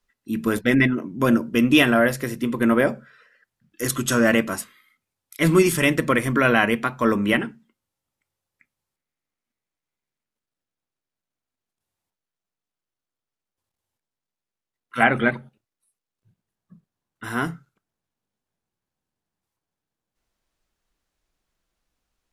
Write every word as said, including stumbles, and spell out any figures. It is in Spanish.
Y pues venden, bueno, vendían, la verdad es que hace tiempo que no veo, he escuchado de arepas. Es muy diferente, por ejemplo, a la arepa colombiana. Claro, claro. Ajá.